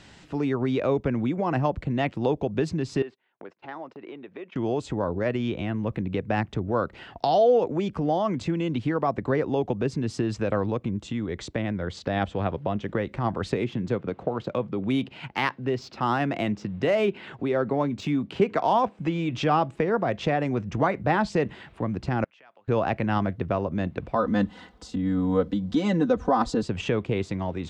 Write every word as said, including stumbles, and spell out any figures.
fully reopen, we want to help connect local businesses with talented individuals who are ready and looking to get back to work. All week long, tune in to hear about the great local businesses that are looking to expand their staffs. We'll have a bunch of great conversations over the course of the week at this time. And today, we are going to kick off the job fair by chatting with Dwight Bassett from the town of Chapel Hill Economic Development Department to begin the process of showcasing all these